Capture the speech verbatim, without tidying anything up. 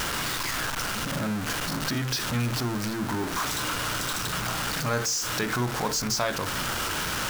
and put it into view group. Let's take a look what's inside of